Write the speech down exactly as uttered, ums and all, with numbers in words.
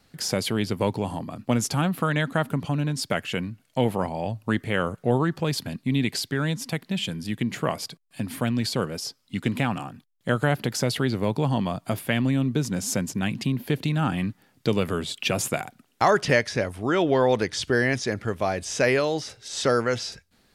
Accessories of Oklahoma. When it's time for an aircraft component inspection, overhaul, repair, or replacement, you need experienced technicians you can trust and friendly service you can count on. Aircraft Accessories of Oklahoma, a family-owned business since nineteen fifty-nine, delivers just that. Our techs have real-world experience and provide sales, service,